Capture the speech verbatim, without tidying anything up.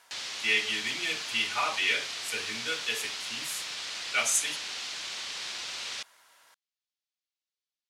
Der geringe pH-Wert verhindert effektiv, dass sich